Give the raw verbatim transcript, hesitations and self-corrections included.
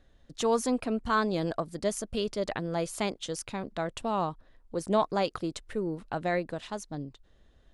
The chosen companion of the dissipated and licentious Count d'Artois was not likely to prove a very good husband.